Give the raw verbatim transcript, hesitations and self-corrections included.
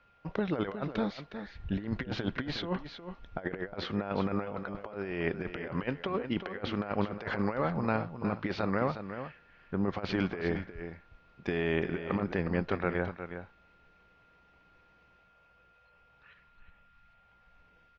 Pues la levantas, limpias el piso, agregas una, una nueva capa de, de pegamento y pegas una, una teja nueva, una, una pieza nueva. Es muy fácil de, de, de dar mantenimiento en realidad.